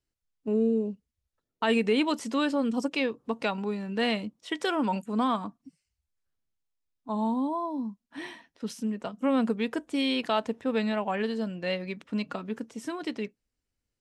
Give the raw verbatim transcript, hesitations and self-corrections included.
오. 아, 이게 네이버 지도에서는 다섯 개밖에 안 보이는데, 실제로는 많구나. 아, 좋습니다. 그러면 그 밀크티가 대표 메뉴라고 알려주셨는데, 여기 보니까 밀크티 스무디도